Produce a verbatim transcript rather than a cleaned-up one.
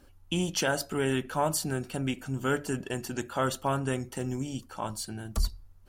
Each aspirated consonant can be converted into the corresponding tenuis consonants.